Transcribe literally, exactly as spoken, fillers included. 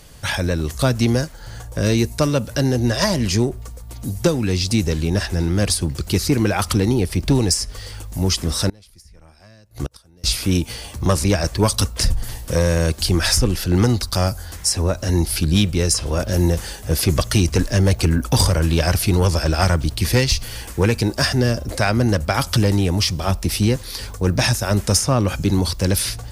المرحلة القادمة يتطلب أن نعالجوا دولة جديدة اللي نحن نمارسوا بكثير من العقلانية في تونس، مش دخلناش في صراعات، ما دخلناش في مضيعة وقت كما حصل في المنطقة سواء في ليبيا سواء في بقية الأماكن الأخرى اللي عارفين وضع العربي كيفاش، ولكن احنا تعاملنا بعقلانية مش بعاطفية، والبحث عن تصالح بين مختلف